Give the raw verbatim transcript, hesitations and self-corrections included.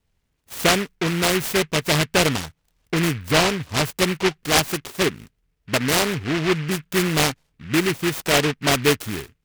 सन् उन्नाइस सय पचहत्तरमा उनी जन हस्टनको classic film the man who would be किङमा बिली फिसका रूपमा देखिए।